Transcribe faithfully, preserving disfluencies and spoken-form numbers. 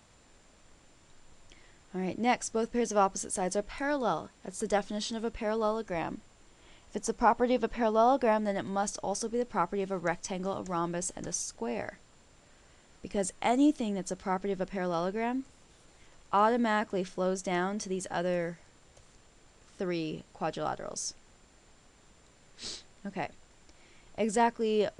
Alright, next, both pairs of opposite sides are parallel. That's the definition of a parallelogram. If it's a property of a parallelogram, then it must also be the property of a rectangle, a rhombus, and a square. Because anything that's a property of a parallelogram automatically flows down to these other three quadrilaterals. Okay. Exactly